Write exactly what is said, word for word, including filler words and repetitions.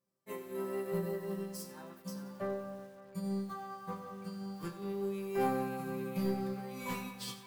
It's our time when we reach